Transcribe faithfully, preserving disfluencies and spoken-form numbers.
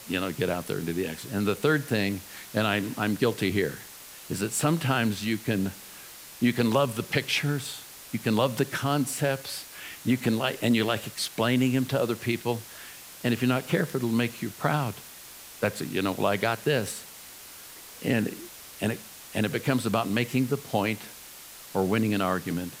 you know, get out there and do the action. And the third thing, and I, I'm guilty here, is that sometimes you can, you can love the pictures, you can love the concepts, you can like, and you like explaining them to other people. And if you're not careful, it'll make you proud. That's, you know, well, I got this. And, and, it, and it becomes about making the point or winning an argument